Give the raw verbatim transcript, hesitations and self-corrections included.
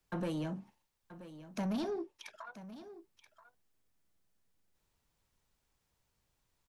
عربية. تمام.